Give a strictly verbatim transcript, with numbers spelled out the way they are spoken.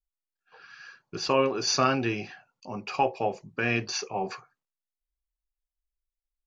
The soil is sandy on top of beds of